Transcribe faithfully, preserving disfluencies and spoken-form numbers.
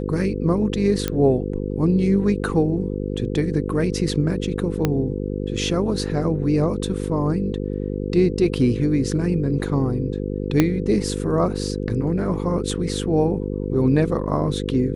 Great Moldius warp, on you we call, to do the greatest magic of all, to show us how we are to find dear Dicky who is lame and kind. Do this for us, and on our hearts we swore, we'll never ask you